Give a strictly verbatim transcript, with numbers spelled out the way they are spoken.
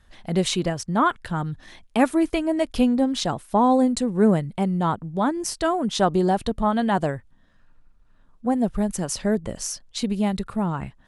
And if she does not come, everything in the kingdom shall fall into ruin, and not one stone shall be left upon another." When the princess heard this, she began to cry,